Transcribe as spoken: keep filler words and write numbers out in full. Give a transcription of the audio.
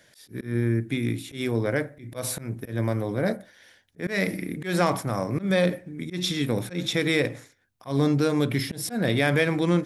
e, bir şeyi olarak, bir basın elemanı olarak ve gözaltına alındım ve geçici de olsa içeriye alındığımı düşünsene. Yani benim bunun